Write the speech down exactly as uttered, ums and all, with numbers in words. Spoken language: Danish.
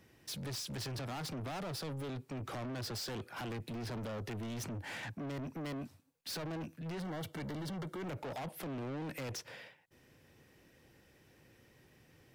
Hvis, hvis interessen var der, så ville den komme af sig selv, har lidt ligesom været devisen. Men, men så man ligesom også det er ligesom begyndt at gå op for nogen, at